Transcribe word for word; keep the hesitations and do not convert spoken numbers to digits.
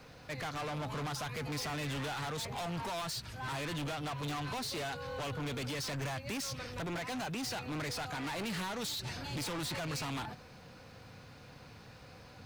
Mereka kalau mau ke rumah sakit misalnya juga harus ongkos, akhirnya juga nggak punya ongkos ya, walaupun B P J S-nya gratis, tapi mereka nggak bisa memeriksakan. Nah ini harus disolusikan bersama.